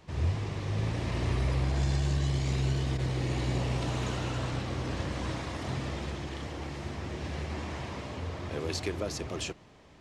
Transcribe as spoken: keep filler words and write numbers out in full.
Et où est-ce qu'elle va? C'est pas le chemin.